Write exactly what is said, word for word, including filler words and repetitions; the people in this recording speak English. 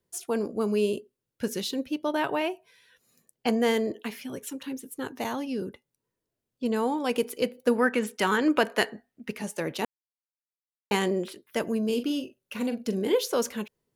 when when we position people that way. And then I feel like sometimes it's not valued. You know, like it's it the work is done, but that because they're a gender, and that we maybe kind of diminish those contributions.